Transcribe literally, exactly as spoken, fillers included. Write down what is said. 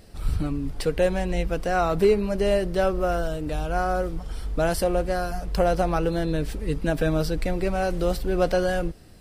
छोटे में नहीं पता, अभी मुझे जब ग्यारह और बारह सालों का थोड़ा सा मालूम है मैं इतना फेमस हूँ, क्योंकि मेरा दोस्त भी बताता है